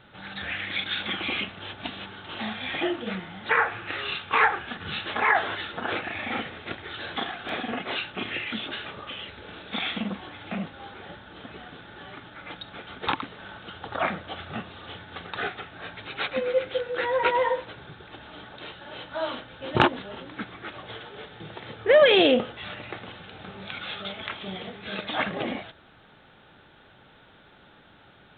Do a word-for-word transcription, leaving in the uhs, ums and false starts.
Louie!